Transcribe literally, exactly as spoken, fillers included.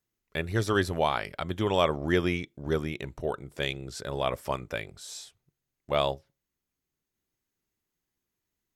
And here's the reason why. I've been doing a lot of really, really important things and a lot of fun things. Well,